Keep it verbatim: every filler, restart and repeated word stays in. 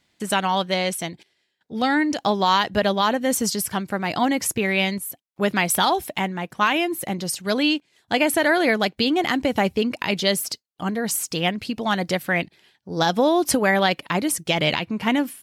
on all of this and learned a lot, but a lot of this has just come from my own experience with myself and my clients and just really, like I said earlier, like being an empath, I think I just understand people on a different level to where like, I just get it. I can kind of